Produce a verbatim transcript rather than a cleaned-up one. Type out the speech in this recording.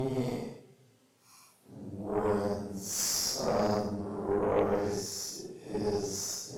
when sunrise is